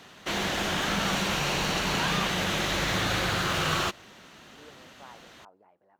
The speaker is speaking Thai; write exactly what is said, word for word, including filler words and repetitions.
เรื่องนี้กลายเป็นข่าวใหญ่ไปแล้ว